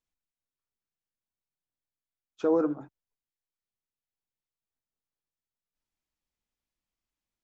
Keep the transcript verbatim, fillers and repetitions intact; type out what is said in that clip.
شاورما.